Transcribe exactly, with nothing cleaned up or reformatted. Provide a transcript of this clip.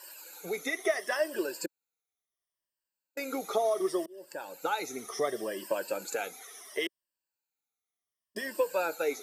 We did get danglers. To single card was a walkout. That is an incredible eighty-five times ten. Two foot birthdays